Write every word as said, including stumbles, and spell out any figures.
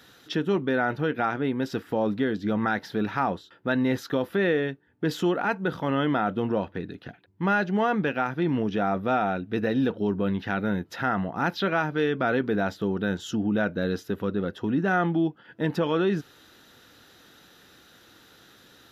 چطور برندهای قهوه‌ای مثل فالگرز یا مکسول هاوس و نسکافه به سرعت به خانه‌های مردم راه پیدا کرد. مجموعاً به قهوه موج اول به دلیل قربانی کردن طعم و عطر قهوه برای به دست آوردن سهولت در استفاده و تولید انبوه، انتقادهای